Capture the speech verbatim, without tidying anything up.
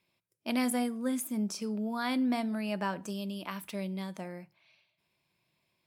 And as I listened to one memory about Danny after another,